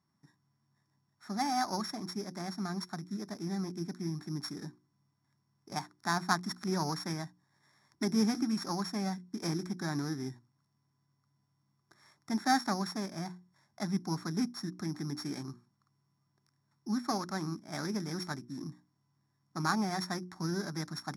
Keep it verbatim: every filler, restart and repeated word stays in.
For hvad er årsagen til, at der er så mange strategier, der ender med ikke at blive implementeret? Ja, der er faktisk flere årsager. Men det er heldigvis årsager, vi alle kan gøre noget ved. Den første årsag er, at vi bruger for lidt tid på implementeringen. Udfordringen er jo ikke at lave strategien. Hvor mange af os har ikke prøvet at være på strategi?